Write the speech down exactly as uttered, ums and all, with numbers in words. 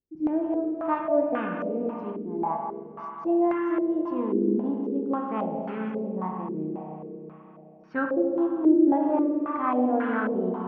じゅうよっかごぜんじゅうじからしちがつにじゅうににちごぜんじゅうじまでです。食品の取り扱い及び